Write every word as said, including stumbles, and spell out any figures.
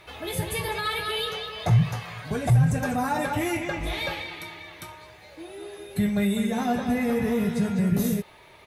बोले सच्चे दरबार की, बोले सच्चे दरबार की कि मैया तेरे चुनरे